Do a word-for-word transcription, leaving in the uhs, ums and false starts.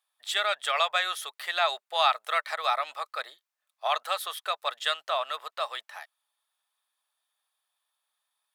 ରାଜ୍ୟର ଜଳବାୟୁ ଶୁଖିଲା ଉପ-ଆର୍ଦ୍ରଠାରୁ ଆରମ୍ଭ କରି ଅର୍ଦ୍ଧଶୁଷ୍କ ପର୍ଯ୍ୟନ୍ତ ଅନୁଭୂତ ହୋଇଥାଏ।